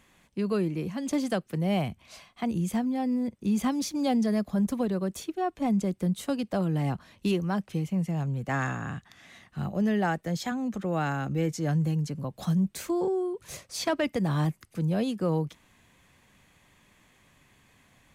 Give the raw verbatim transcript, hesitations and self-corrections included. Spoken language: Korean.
육오일이 현철 씨 덕분에 한 이, 삼 년, 이, 삼십 년 전에 권투 보려고 티비 앞에 앉아있던 추억이 떠올라요. 이 음악 귀에 생생합니다. 아, 오늘 나왔던 샹브로와 매즈 연대행진곡 권투 시합할 때 나왔군요. 이 곡.